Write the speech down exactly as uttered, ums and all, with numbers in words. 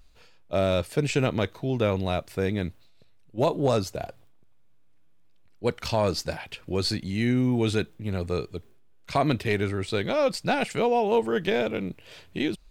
uh, finishing up my cool down lap thing. And what was that? What caused that? Was it you? Was it, you know, the, the commentators were saying, oh, it's Nashville all over again, and he was